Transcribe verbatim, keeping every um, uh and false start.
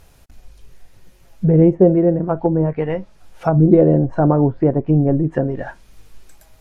Bereizten diren emakumeak ere familiaren zama guztiarekin gelditzen dira.